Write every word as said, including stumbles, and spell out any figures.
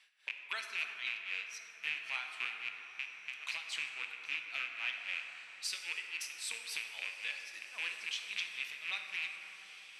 Progressing ideas in the classroom, classrooms were a complete utter nightmare. So it's the source of all of this. No, it isn't changing anything. I'm not going to